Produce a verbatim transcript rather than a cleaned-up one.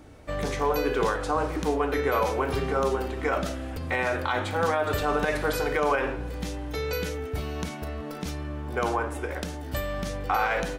controlling the door, telling people when to go, when to go, when to go. And I turn around to tell the next person to go in, no one's there. I